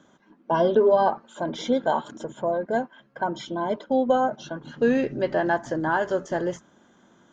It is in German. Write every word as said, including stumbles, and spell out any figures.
Baldur von Schirach zufolge kam Schneidhuber schon früh mit der nationalsozialistischen